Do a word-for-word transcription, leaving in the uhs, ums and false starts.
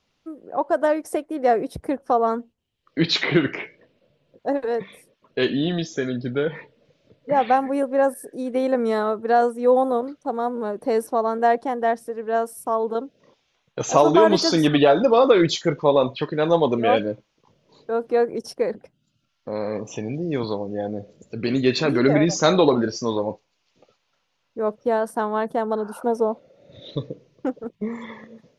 O kadar yüksek değil ya. üç kırk falan. üç kırk. Evet. E iyiymiş seninki de. Ya ben bu yıl biraz iyi değilim ya. Biraz yoğunum, tamam mı? Tez falan derken dersleri biraz saldım. Ya Ya sallıyormuşsun gibi toparlayacağız. geldi bana da üç kırk falan. Çok inanamadım Yok yani. yok yok, üç kırk. Ha, senin de iyi o zaman yani. E, Beni geçen İyi bölüm birincisi öyle. sen de olabilirsin o zaman. Yok ya, sen varken bana düşmez o.